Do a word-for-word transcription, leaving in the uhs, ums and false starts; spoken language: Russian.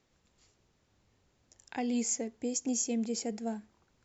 алиса песни семьдесят два